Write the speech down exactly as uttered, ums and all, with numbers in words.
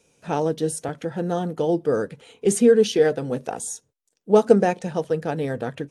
Oncologist Doctor Hanan Goldberg is here to share them with us. Welcome back to HealthLink on Air, Doctor